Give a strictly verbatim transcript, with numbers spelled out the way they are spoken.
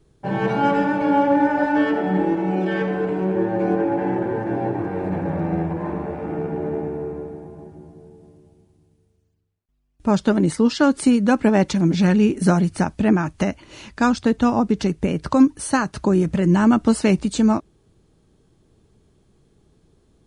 Poštovani slušaoci, dobro večer vam želi Zorica Premate. Kao što je to običaj petkom, sat koji je pred nama posvetit ćemo